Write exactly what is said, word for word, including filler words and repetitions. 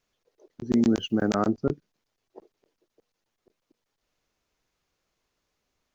the Englishman answered.